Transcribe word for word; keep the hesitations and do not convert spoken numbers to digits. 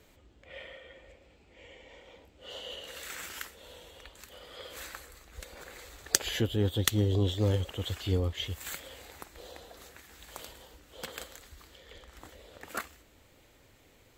Что-то я такие не знаю, кто такие вообще.